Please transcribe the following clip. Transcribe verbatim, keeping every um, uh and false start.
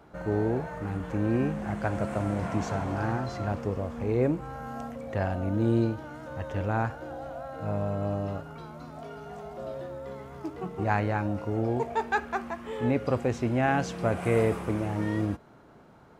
Aku nanti akan ketemu di sana, silaturahim, dan ini adalah uh, yayangku. Ini profesinya sebagai penyanyi.